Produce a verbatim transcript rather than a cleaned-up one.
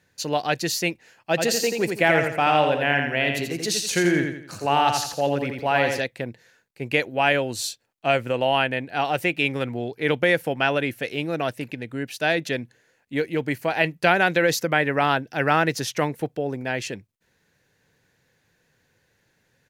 So like, I just think, I just, I just think, think with Gareth Bale and Aaron Ramsey, they're just two class quality players that can can get Wales over the line. And I think England will. It'll be a formality for England, I think, in the group stage, and you, you'll be fine. And don't underestimate Iran. Iran is a strong footballing nation.